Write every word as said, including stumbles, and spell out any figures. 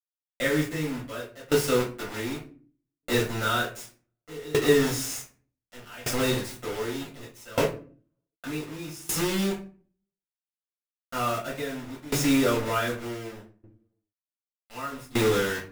everything but episode three is not is an isolated story in itself. I mean, we see uh, again we see a rival arms dealer